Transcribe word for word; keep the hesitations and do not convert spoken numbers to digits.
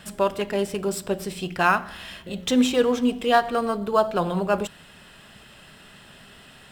sport, jaka jest jego specyfika i czym się różni triatlon od duatlonu? Mogłabyś